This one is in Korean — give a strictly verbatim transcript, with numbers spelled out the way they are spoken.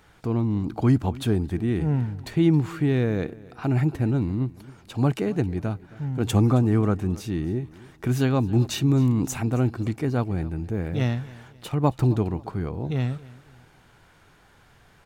또는 고위 법조인들이 음. 퇴임 후에 하는 행태는 정말 깨야 됩니다. 음. 그런 전관예우라든지. 그래서 제가 뭉치면 산다는 금기 깨자고 했는데 예. 철밥통도 그렇고요. 예.